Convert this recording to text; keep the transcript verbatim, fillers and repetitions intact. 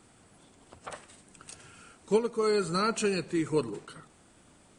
Koliko je značenje tih odluka?